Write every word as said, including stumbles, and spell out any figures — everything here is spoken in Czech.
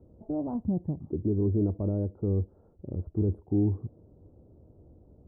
Jo, vás něco. Teď mě vyloženě napadá, jak v Turecku